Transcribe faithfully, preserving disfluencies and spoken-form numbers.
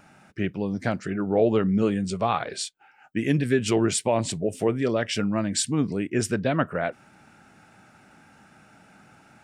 people in the country to roll their millions of eyes. The individual responsible for the election running smoothly is the Democrat